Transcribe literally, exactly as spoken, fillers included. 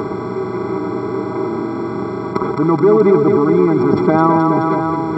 The nobility of the Bereans is found